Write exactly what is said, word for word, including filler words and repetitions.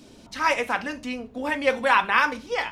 ใช่ไอสัตว์เรื่องจริงกูให้เมียกูไปอาบน้ำไอ้เหี้ย